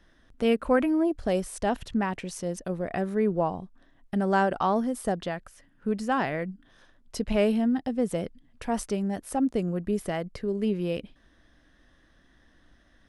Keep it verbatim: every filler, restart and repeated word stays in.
They accordingly placed stuffed mattresses over every wall, and allowed all his subjects, who desired, to pay him a visit, trusting that something would be said to alleviate